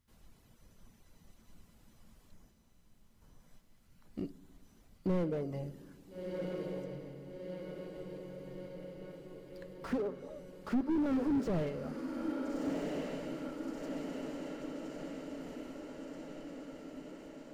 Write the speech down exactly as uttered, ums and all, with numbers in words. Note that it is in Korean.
네네네. 그, 그분은 혼자예요.